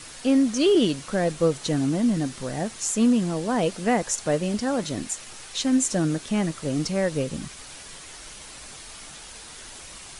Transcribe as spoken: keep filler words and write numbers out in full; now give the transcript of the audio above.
"Indeed!" cried both gentlemen in a breath, seeming alike vexed by the intelligence, Shenstone mechanically interrogating.